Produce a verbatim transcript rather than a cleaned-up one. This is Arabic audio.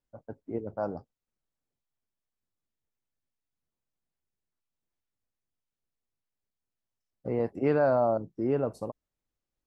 كانت تقيلة فعلا. هي تقيلة تقيلة بصراحة.